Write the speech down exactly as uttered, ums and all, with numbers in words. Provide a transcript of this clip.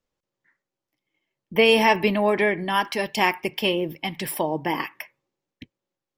They have been ordered not to attack the cave and to fall back.